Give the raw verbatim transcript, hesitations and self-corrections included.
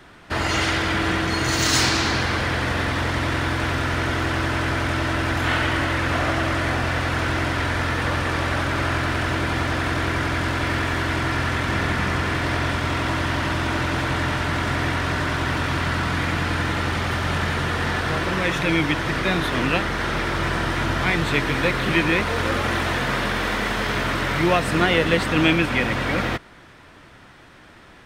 İşlemi bittikten sonra aynı şekilde kilidi yuvasına yerleştirmemiz gerekiyor.